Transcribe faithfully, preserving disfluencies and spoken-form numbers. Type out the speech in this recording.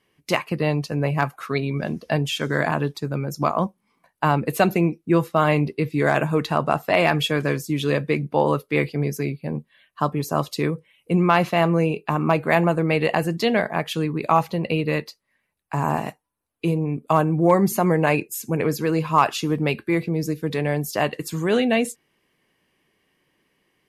decadent and they have cream and, and sugar added to them as well. Um, it's something you'll find if you're at a hotel buffet. I'm sure there's usually a big bowl of bircher muesli you can help yourself to. In my family, um, my grandmother made it as a dinner. Actually, we often ate it uh, in on warm summer nights when it was really hot. She would make bircher muesli for dinner instead. It's really nice.